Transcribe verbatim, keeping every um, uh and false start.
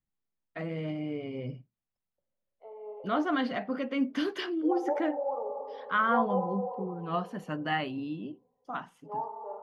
É... Nossa, mas é porque tem tanta O amor música. puro. O Ah, o amor amor puro. puro. Nossa, essa daí, clássica. Nossa.